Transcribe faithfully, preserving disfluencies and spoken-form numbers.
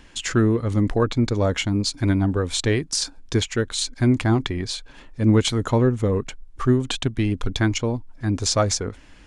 It's true of important elections in a number of states, districts, and counties in which the colored vote proved to be potential and decisive.